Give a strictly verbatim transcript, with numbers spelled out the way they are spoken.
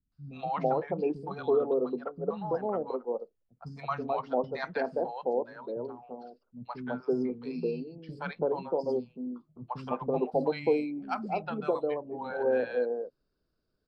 Mostra meio que foi a loira do banheiro, eu não lembro agora. Assim, mas mostra, tem até foto dela, então umas coisas assim bem diferentonas, assim, mostrando como foi a vida dela mesmo, é...